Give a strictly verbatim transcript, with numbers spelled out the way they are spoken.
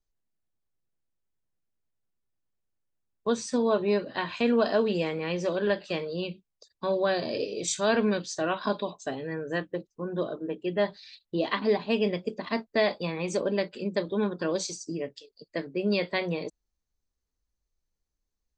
بص، هو بيبقى حلو قوي، يعني عايزه اقول لك يعني ايه. هو شرم بصراحه تحفه، انا نزلت في فندق قبل كده. هي احلى حاجه انك انت حتى، يعني عايزه اقول لك انت بتقوم ما بتروقش سريرك، يعني انت في دنيا تانية.